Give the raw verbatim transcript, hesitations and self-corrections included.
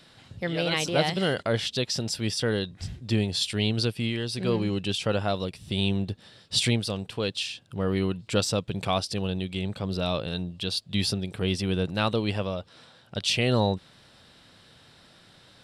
your yeah, main that's, idea. That's been our, our shtick since we started doing streams a few years ago. Mm-hmm. We would just try to have like themed streams on Twitch where we would dress up in costume when a new game comes out and just do something crazy with it. Now that we have a, a channel,